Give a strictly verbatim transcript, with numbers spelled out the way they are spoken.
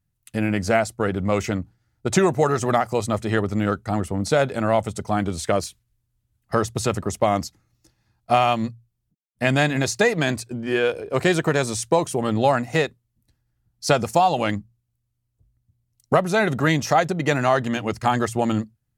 In an exasperated motion, the two reporters were not close enough to hear what the New York Congresswoman said, and her office declined to discuss her specific response. Um, and then in a statement, the Ocasio-Cortez's spokeswoman, Lauren Hitt, said the following: Representative Green tried to begin an argument with Congresswoman